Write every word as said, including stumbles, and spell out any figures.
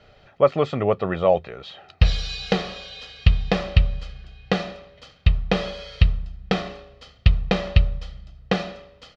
Let's listen to what the result is.